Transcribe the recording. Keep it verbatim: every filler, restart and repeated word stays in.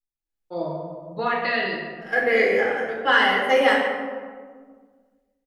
Bottle. अरे यार, fire, सही आंसर।